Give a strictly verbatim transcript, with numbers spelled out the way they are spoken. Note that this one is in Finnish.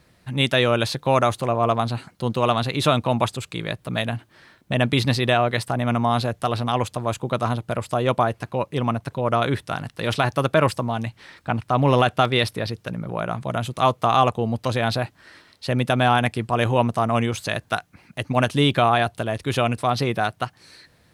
niitä, joille se koodaus tulee olevansa, tuntuu olevan se isoin kompastuskivi, että meidän, meidän bisnesidea oikeastaan nimenomaan on se, että tällaisen alustan voisi kuka tahansa perustaa jopa että ko, ilman, että koodaa yhtään. Että jos lähdet täältä perustamaan, niin kannattaa mulle laittaa viestiä sitten, niin me voidaan, voidaan sut auttaa alkuun, mutta tosiaan se, se, mitä me ainakin paljon huomataan, on just se, että, että monet liikaa ajattelee, että kyse on nyt vaan siitä, että